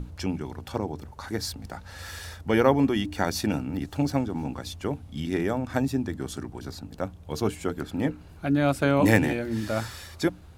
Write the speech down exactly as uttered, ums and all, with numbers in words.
집중적으로 털어보도록 하겠습니다. 뭐 여러분도 익히 아시는 이 통상 전문가시죠. 이혜영 한신대 교수를 모셨습니다. 어서 오십시오, 교수님. 안녕하세요. 네네. 이혜영입니다. 지금